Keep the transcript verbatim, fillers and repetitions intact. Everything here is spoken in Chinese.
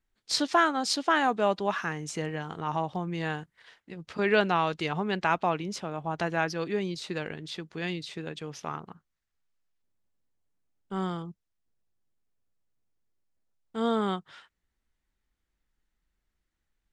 吃饭呢？吃饭要不要多喊一些人？然后后面也会热闹一点。后面打保龄球的话，大家就愿意去的人去，不愿意去的就算了。嗯嗯